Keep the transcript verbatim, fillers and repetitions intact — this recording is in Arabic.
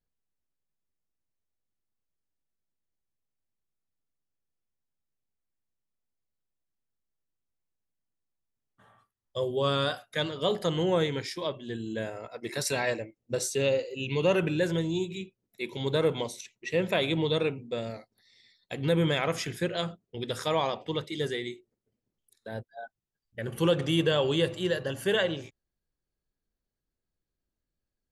هو كان غلطة ان هو يمشوه قبل ال- قبل كأس العالم، بس المدرب اللي لازم يجي يكون مدرب مصري، مش هينفع يجيب مدرب آه، اجنبي ما يعرفش الفرقة ويدخله على بطولة تقيلة زي دي. ده ده يعني بطولة جديدة وهي تقيلة، ده الفرق ال...